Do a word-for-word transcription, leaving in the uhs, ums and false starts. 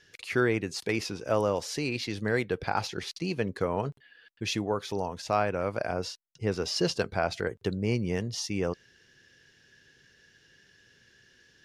Curated Spaces L L C. She's married to Pastor Stephen Cohn, who she works alongside of as his assistant pastor at Dominion C L C.